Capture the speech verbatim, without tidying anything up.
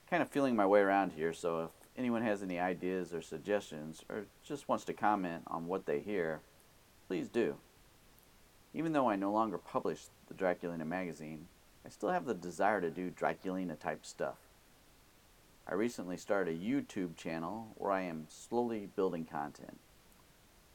kind of feeling my way around here, so if anyone has any ideas or suggestions or just wants to comment on what they hear, please do. Even though I no longer publish the Draculina magazine, I still have the desire to do Draculina type stuff. I recently started a YouTube channel where I am slowly building content.